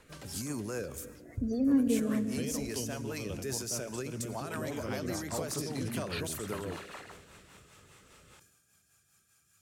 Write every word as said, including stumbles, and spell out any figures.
You live. From ensuring easy assembly and disassembly to honoring highly requested new colors for the road.